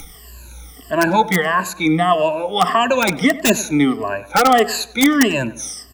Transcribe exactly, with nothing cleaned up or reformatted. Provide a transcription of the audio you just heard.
And I hope you're asking now, well, how do I get this new life? How do I experience